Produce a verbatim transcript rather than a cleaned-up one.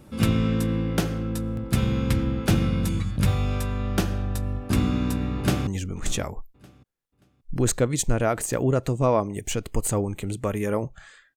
niż bym chciał. Błyskawiczna reakcja uratowała mnie przed pocałunkiem z barierą,